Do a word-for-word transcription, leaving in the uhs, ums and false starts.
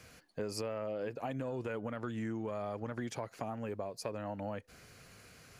As uh, I know that whenever you uh, whenever you talk fondly about Southern Illinois,